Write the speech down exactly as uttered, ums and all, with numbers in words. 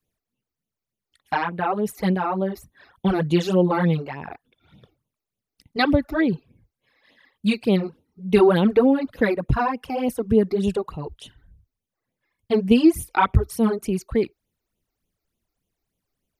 five dollars, ten dollars on a digital learning guide. Number three, you can do what I'm doing, create a podcast or be a digital coach. And these opportunities create